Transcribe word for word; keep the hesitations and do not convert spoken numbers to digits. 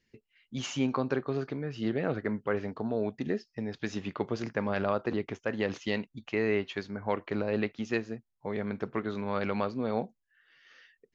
Y sí encontré cosas que me sirven, o sea, que me parecen como útiles, en específico pues el tema de la batería que estaría al cien y que de hecho es mejor que la del X S, obviamente porque es un modelo más nuevo.